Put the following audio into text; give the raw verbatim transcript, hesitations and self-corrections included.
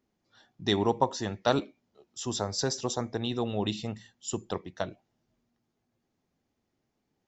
De Europa occidental, sus ancestros han tenido un origen subtropical.